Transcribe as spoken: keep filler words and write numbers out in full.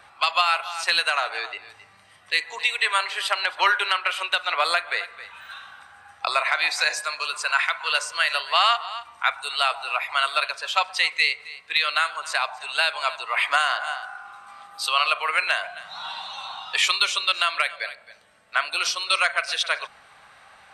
বাবার ছেলে দাঁড়াবে ওই দিন। কোটি কোটি মানুষের সামনে বল্টু নামটা শুনতে আপনার ভালো লাগবে? আল্লাহর হাবিব সাল্লাল্লাহু আলাইহি ওয়াসাল্লাম বলেছেন, আহাব্বুল আসমা ইলাল্লাহ আব্দুল্লাহ আব্দুর রহমান। আল্লাহর কাছে সবচাইতে প্রিয় নাম হচ্ছে আব্দুল্লাহ এবং আব্দুর রহমান। সুবহানাল্লাহ পড়বেন না? সুন্দর সুন্দর নাম রাখবেন, নামগুলো সুন্দর রাখার চেষ্টা করবেন।